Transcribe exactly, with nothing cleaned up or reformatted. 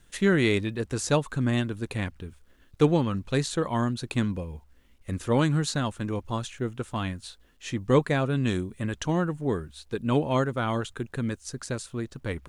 Infuriated at the self-command of the captive, the woman placed her arms akimbo, and throwing herself into a posture of defiance, she broke out anew in a torrent of words that no art of ours could commit successfully to paper.